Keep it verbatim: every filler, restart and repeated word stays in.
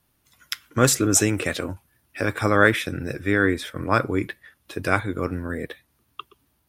Most Limousin cattle have a coloration that varies from light wheat to darker golden red.